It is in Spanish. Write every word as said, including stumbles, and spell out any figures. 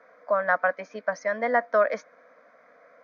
con la participación del actor